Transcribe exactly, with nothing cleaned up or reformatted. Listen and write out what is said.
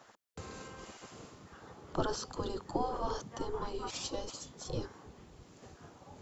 проскурякова ты мое счастье.